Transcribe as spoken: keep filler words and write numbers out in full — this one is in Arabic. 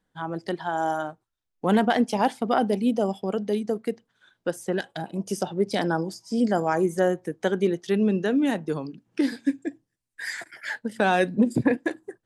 عملت لها. وانا بقى انت عارفه بقى دليده وحوارات دليده وكده. بس لا، انت صاحبتي، انا بصي لو عايزه تاخدي لترين من دمي هديهم لك. ف